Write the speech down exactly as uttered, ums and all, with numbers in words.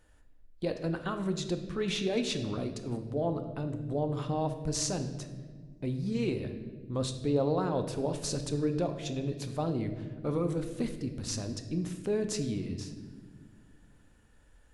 Yet an average depreciation rate of one and one half percent a year must be allowed to offset a reduction in its value of over fifty percent in thirty years.